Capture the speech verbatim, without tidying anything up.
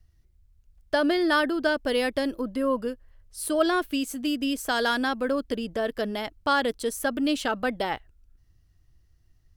तमिलनाडु दा पर्यटन उद्योग सोलां फीसदी दी सालाना बढ़ौतरी दर कन्नै भारत च सभनें शा बड्डा ऐ।